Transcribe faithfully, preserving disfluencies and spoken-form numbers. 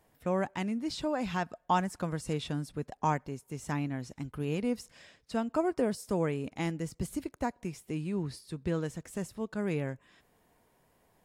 Flora, and in this show I have honest conversations with artists, designers, and creatives to uncover their story and the specific tactics they use to build a successful career.